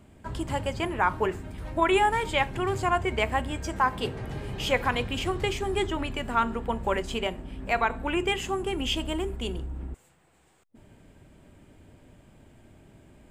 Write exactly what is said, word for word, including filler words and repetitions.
সাক্ষী থাকেছেন রাহুল। হরিয়ানায় ট্র্যাক্টরও চালাতে দেখা গিয়েছে তাকে। সেখানে কৃষকদের সঙ্গে জমিতে ধান রোপণ করেছিলেন, এবার কুলিদের সঙ্গে মিশে গেলেন তিনি।